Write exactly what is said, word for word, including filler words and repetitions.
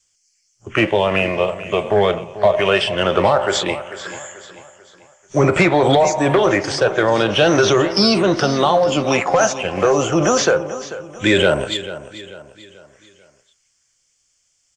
The people, I mean the, the broad population in a democracy. When the people have lost the ability to set their own agendas or even to knowledgeably question those who do set the agendas.